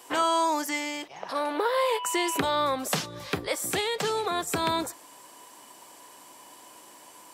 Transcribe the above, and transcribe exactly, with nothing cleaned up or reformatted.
knows it. All my ex's moms listen to my songs.